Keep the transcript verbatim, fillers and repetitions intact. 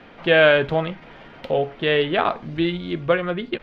eh, Tony. Och eh, ja, vi börjar med video.